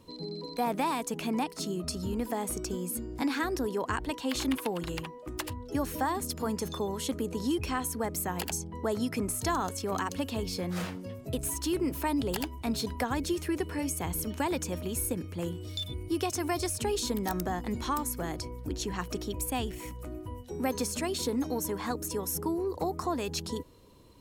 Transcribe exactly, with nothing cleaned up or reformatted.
They're there to connect you to universities and handle your application for you. Your first point of call should be the UCAS website, where you can start your application. It's student-friendly and should guide you through the process relatively simply. You get a registration number and password, which you have to keep safe. Registration also helps your school or college keep